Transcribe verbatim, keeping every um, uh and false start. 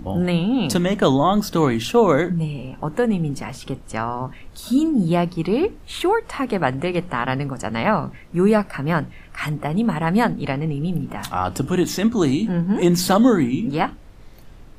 네. To make a long story short. 네, 어떤 의미인지 아시겠죠? 긴 이야기를 short하게 만들겠다라는 거잖아요. 요약하면, 간단히 말하면 이라는 의미입니다. Uh, to put it simply, mm-hmm. in summary. Yeah.